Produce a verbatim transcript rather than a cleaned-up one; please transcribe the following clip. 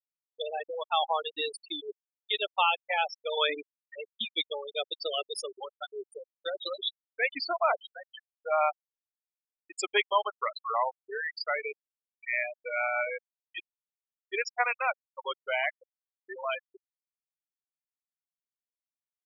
and I know how hard it is to get a podcast going and keep it going up until episode one hundred. So congratulations. Thank you so much. Thank you. Uh, it's a big moment for us. We're all very excited, and uh, it, it is kind of nuts to look back and realize that